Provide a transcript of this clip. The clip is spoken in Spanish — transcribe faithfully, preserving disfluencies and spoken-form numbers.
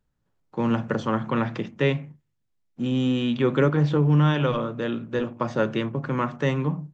con las personas con las que esté. Y yo creo que eso es uno de los, del- de los pasatiempos que más tengo.